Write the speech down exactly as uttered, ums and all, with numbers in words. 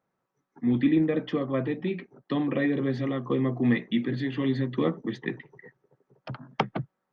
Mutil indartsuak batetik, Tomb Raider bezalako emakume hipersexualizatuak bestetik.